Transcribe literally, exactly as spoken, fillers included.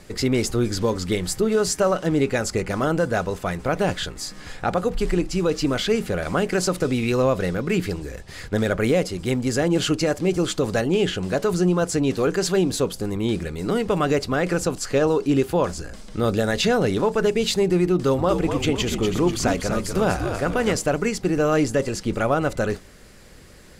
К семейству Xbox Game Studios стала американская команда Double Fine Productions. О покупке коллектива Тима Шейфера Microsoft объявила во время брифинга. На мероприятии геймдизайнер шутя отметил, что в дальнейшем готов заниматься не только своими собственными играми, но и помогать Microsoft с Halo или Forza. Но для начала его подопечные доведут до ума приключенческую игру Psychonauts два. Компания Starbreeze передала издательские права на вторых